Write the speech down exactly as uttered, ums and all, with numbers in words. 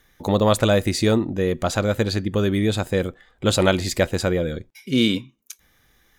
¿Cómo tomaste la decisión de pasar de hacer ese tipo de vídeos a hacer los análisis que haces a día de hoy? Y